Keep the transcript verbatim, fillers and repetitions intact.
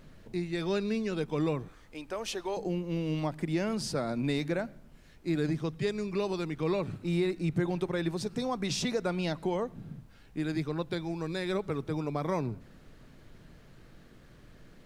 Y llegó el niño de color. Então chegou um, uma criança negra e le dijo, tiene un globo de mi color. E, e perguntou para ele, você tem uma bexiga da minha cor? E le dijo, no tengo uno negro, pero tengo uno marrón.